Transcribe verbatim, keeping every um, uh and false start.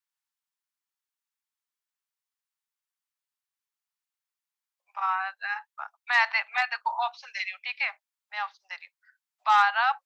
बारह, मैं दे, मैं देखो ऑप्शन दे रही हूँ, ठीक है, मैं ऑप्शन दे रही हूँ। बारह